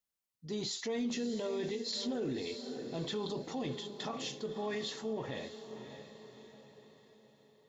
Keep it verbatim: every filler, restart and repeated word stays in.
The stranger lowered it slowly until the point touched the boy's forehead.